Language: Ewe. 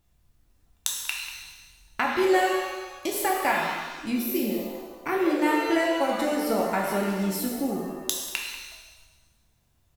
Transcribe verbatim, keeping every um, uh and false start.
Abila, Isaka, Yusin, Amina kple Kɔdzo zɔ azɔli yi suku.